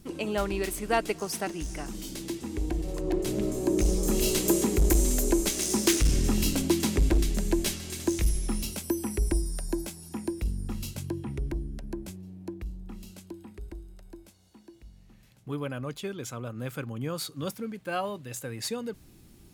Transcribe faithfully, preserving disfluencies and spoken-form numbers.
en la Universidad de Costa Rica. Muy buenas noches, les habla Nefer Muñoz, nuestro invitado de esta edición del